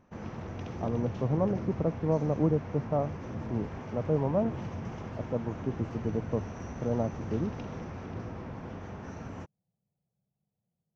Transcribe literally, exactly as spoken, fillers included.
А номер шпигуном, який працював на уряд США, ні. На той момент, а це був тисяча дев'ятсот тринадцятий рік,